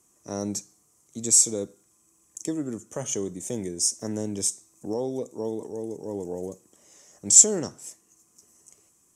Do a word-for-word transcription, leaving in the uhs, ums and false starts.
and you just sort of give it a bit of pressure with your fingers, and then just roll it, roll it, roll it, roll it, roll it, and sure enough,